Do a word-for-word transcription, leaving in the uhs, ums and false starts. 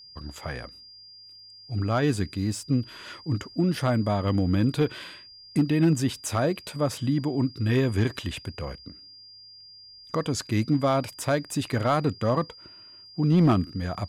Feier. Um leise Gesten und unscheinbare Momente, in denen sich zeigt, was Liebe und Nähe wirklich bedeuten. Gottes Gegenwart zeigt sich gerade dort, wo niemand mehr